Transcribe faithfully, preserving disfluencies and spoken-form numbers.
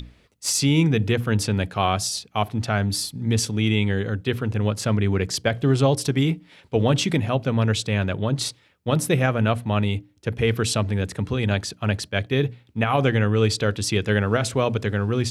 seeing the difference in the costs, oftentimes misleading or, or different than what somebody would expect the results to be. But once you can help them understand that once once they have enough money to pay for something that's completely unex- unexpected, now they're going to really start to see it. They're going to rest well, but they're going to really